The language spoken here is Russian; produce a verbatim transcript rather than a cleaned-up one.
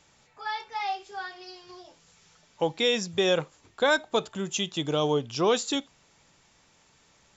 Сколько еще минут? Окей, Сбер, как подключить игровой джойстик?